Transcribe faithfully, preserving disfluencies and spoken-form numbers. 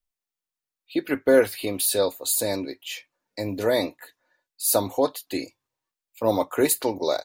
He prepared himself a sandwich and drank some hot tea from a crystal glass.